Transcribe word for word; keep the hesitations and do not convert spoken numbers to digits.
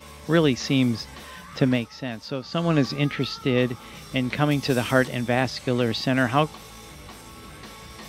really seems to make sense. So if someone is interested in coming to the Heart and Vascular Center, how